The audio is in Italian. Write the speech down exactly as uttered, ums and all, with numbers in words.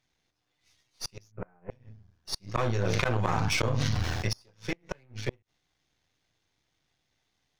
Si estrae, si toglie dal canovaccio e si affetta in fette